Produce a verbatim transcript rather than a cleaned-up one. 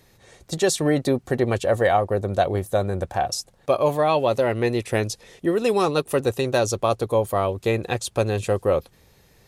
to just redo pretty much every algorithm that we've done in the past. But overall, while there are many trends, you really want to look for the thing that is about to go viral, gain exponential growth.